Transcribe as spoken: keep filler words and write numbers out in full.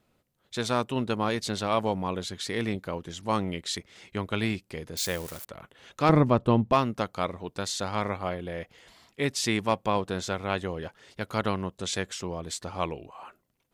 Se saa tuntemaan itsensä avomalliseksi elinkautisvangiksi, jonka liikkeitä seurataan. Karvaton pantakarhu tässä harhailee, etsii vapautensa rajoja ja kadonnutta seksuaalista haluaan.